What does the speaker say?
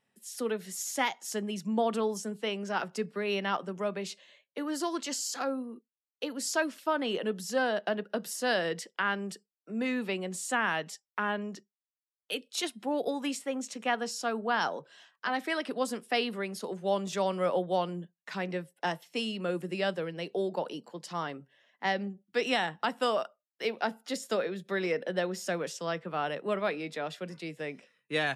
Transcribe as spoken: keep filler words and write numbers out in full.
sort of sets and these models and things out of debris and out of the rubbish. It was all just so, it was so funny and absurd and absurd and moving and sad. And it just brought all these things together so well. And I feel like it wasn't favouring sort of one genre or one kind of uh, theme over the other, and they all got equal time. Um, but yeah, I thought, it, I just thought it was brilliant, and there was so much to like about it. What about you, Josh? What did you think? Yeah,